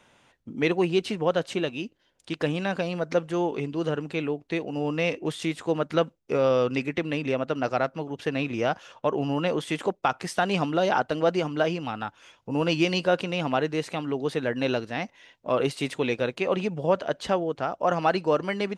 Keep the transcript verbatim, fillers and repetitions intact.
मेरे को ये चीज बहुत अच्छी लगी कि कहीं ना कहीं मतलब जो हिंदू धर्म के लोग थे उन्होंने उस चीज को मतलब निगेटिव नहीं लिया, मतलब नकारात्मक रूप से नहीं लिया, और उन्होंने उस चीज को पाकिस्तानी हमला या आतंकवादी हमला ही माना। उन्होंने ये नहीं कहा कि नहीं हमारे देश के हम लोगों से लड़ने लग जाएं और इस चीज को लेकर के, और ये बहुत अच्छा वो था। और हमारी गवर्नमेंट ने भी